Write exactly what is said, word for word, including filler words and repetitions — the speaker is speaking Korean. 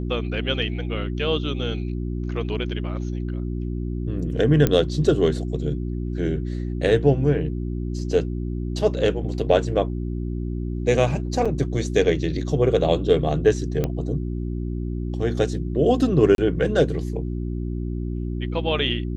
어떤 내면에 있는 걸 깨워주는 그런 노래들이 많았으니까. 음, 에미넴 나 진짜 좋아했었거든. 그 앨범을 진짜 첫 앨범부터 마지막 내가 한창 듣고 있을 때가 이제 리커버리가 나온 지 얼마 안 됐을 때였거든. 거기까지 모든 노래를 맨날 들었어. 리커버리